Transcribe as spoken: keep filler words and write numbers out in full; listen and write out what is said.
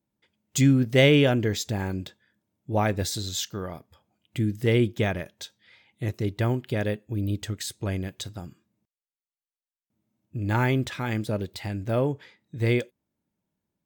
Do they understand why this is a screw up? Do they get it? And if they don't get it, we need to explain it to them. Nine times out of ten, though, they